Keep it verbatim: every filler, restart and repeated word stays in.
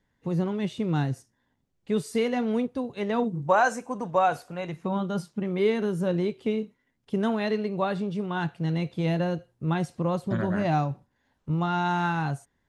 Pois eu não mexi mais. Que o C ele é muito, ele é o básico do básico, né? Ele foi uma das primeiras ali que, que não era em linguagem de máquina, né? Que era mais próximo do Aham. real. Mas